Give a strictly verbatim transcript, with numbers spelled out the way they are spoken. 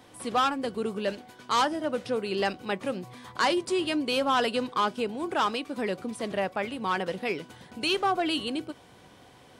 சிவானந்த குருகுலம், ஆதரவற்றோர் இல்லம் மற்றும் I G M தேவாலயம் ஆகிய மூன்று அமைப்புகளுக்கும் சென்ற பள்ளி மாணவர்கள் தீபாவளி இனிப்பு